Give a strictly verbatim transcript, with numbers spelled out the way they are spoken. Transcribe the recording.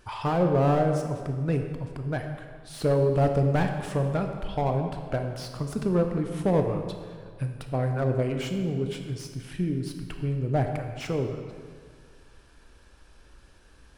a high rise of the nape of the neck, so that the neck from that point bends considerably forward, and by an elevation which is diffuse between the neck and shoulder.